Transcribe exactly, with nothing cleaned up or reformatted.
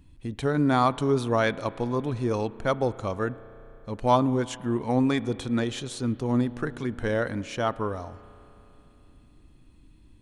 He turned now to his right up a little hill, pebble-covered, upon which grew only the tenacious and thorny prickly pear and chaparral.